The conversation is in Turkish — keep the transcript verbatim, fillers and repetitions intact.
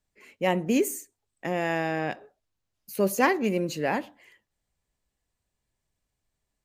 Yani biz, eee, sosyal bilimciler